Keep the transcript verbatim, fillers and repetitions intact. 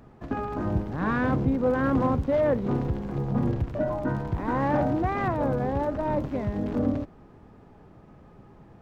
Now, people, I'm gonna tell you as near as I can.